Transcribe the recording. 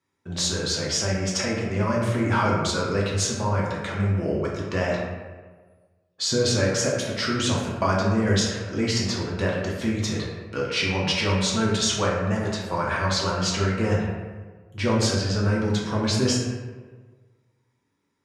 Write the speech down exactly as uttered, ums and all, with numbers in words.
And Cersei saying he's taken the Iron Fleet home so that they can survive the coming war with the dead. Cersei accepts the truce offered by Daenerys, at least until the dead are defeated, but she wants Jon Snow to swear never to fight House Lannister again. Jon says he's unable to promise this,